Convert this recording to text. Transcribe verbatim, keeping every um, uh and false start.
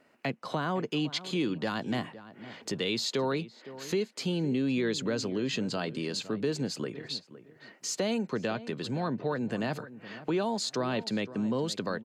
at cloud h q dot net. Today's story, fifteen New Year's resolutions ideas for business leaders. Staying productive is more important than ever. We all strive to make the most of our